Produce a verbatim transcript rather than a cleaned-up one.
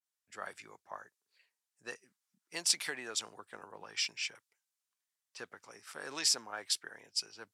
drive you apart. The insecurity doesn't work in a relationship, typically, for, at least in my experiences. It